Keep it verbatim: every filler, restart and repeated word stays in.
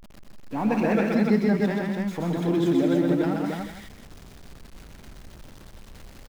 عندك لعيبه كتير جدا فرانك توريس واللعيبه دي كلها